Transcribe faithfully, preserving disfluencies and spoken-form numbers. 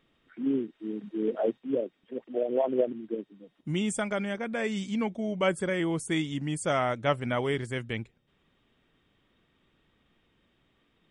create the ideas one one one government. Misangano yakadai inokubatsiraiwo sei imisa governor weReserve Bank?